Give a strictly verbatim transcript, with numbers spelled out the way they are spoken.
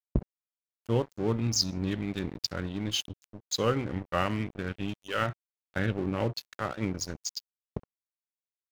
Dort wurden sie neben den italienischen Flugzeugen im Rahmen der Regia Aeronautica eingesetzt.